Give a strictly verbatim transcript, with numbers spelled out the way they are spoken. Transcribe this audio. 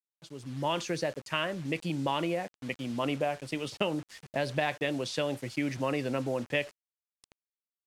was monstrous at the time. Mickey Moniak, Mickey Moneyback, as he was known as back then, was selling for huge money, the number one pick.